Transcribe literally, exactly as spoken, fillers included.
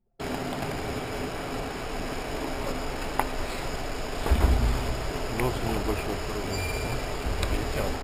Нос небольшой.